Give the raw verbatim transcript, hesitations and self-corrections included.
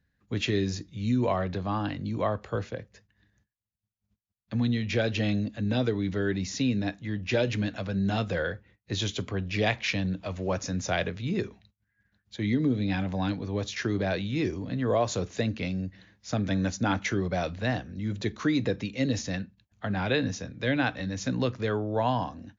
which is you are divine, you are perfect. And when you're judging another, we've already seen that your judgment of another is just a projection of what's inside of you. So you're moving out of alignment with what's true about you, and you're also thinking something that's not true about them. You've decreed that the innocent are not innocent. They're not innocent. Look, they're wrong.